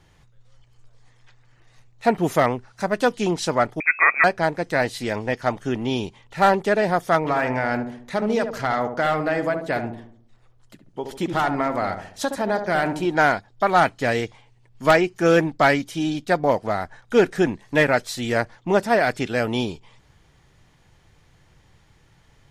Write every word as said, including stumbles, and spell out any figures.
ท่านผู้ฟังข้าพเจ้ากิ่งสวรรค์ผู้รายการกระจายเสียงในค่ำคืนนี้ท่านจะได้รับฟังรายงานทำเนียบข่าวกล่าวในวันจันทร์ที่ผ่านมาว่าสถานการณ์ที่น่าประหลาดใจไว้เกินไปที่จะบอกว่าเกิดขึ้นในรัสเซียเมื่อท้ายอาทิตย์แล้วนี้